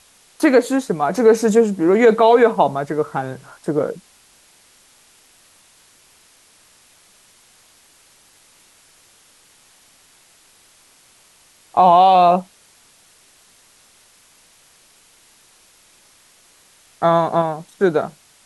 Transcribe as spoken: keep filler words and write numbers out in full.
这个是什么？这个是就是比如说越高越好吗？这个含这个哦，嗯嗯，是的，